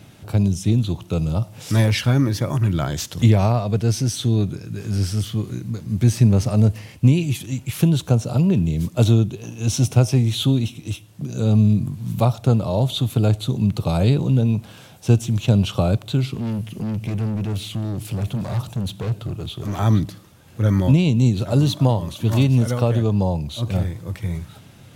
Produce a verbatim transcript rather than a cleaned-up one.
keine Sehnsucht danach. Naja, Schreiben ist ja auch eine Leistung. Ja, aber das ist so, das ist so ein bisschen was anderes. Nee, ich, ich finde es ganz angenehm. Also es ist tatsächlich so, ich, ich ähm, wach dann auf, so vielleicht so um drei und dann setze ich mich an den Schreibtisch und, und gehe dann wieder so vielleicht um acht ins Bett oder so. Am Abend oder morgens? Nee, nee, alles morgens. Wir reden jetzt gerade über morgens. Okay, ja. okay.